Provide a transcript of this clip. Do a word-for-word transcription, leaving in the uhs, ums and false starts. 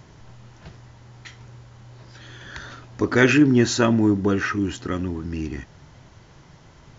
Покажи мне самую большую страну в мире.